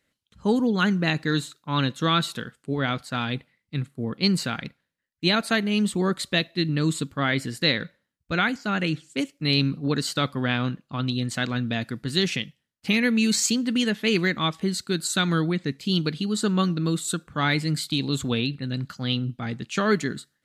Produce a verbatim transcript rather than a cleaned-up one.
total linebackers on its roster, four outside and four inside. The outside names were expected, no surprises there, but I thought a fifth name would have stuck around on the inside linebacker position. Tanner Muse seemed to be the favorite off his good summer with the team, but he was among the most surprising Steelers waived and then claimed by the Chargers.